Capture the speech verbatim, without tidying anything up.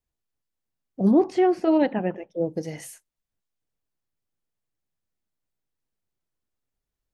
お餅をすごい食べた記憶です。